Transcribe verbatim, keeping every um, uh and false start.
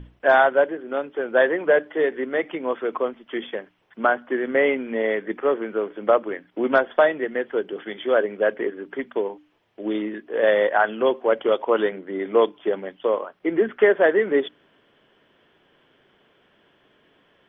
Uh, that is nonsense. I think that uh, the making of a constitution must remain uh, the province of Zimbabweans. We must find a method of ensuring that as a people we uh, unlock what you are calling the log jam and so on. In this case, I think they should